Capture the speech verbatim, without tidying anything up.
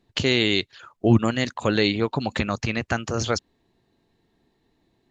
que uno en el colegio como que no tiene tantas